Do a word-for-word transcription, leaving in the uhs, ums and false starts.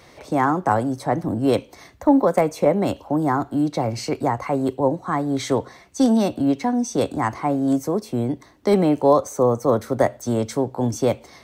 平阳岛裔传统乐通过在全美弘扬与展示亚太裔文化艺术，纪念与彰显亚太裔族群对美国所做出的杰出贡献，